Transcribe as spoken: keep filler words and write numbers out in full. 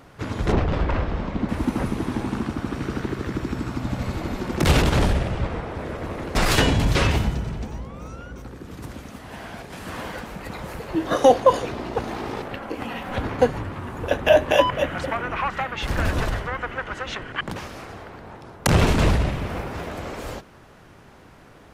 I spotted a hostile machine gunner just north of your position.